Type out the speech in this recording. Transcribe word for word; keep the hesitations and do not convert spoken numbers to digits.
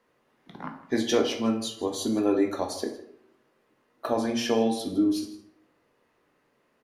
His judgments were similarly caustic, causing Scholes to lose